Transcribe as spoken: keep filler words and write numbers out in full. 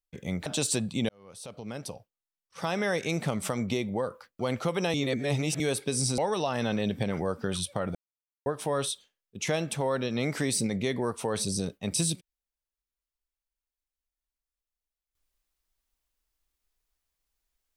income, just a, you know, a supplemental. Primary income from gig work. When COVID nineteen, many U S businesses are relying on independent workers as part of the workforce, the trend toward an increase in the gig workforce is anticipated.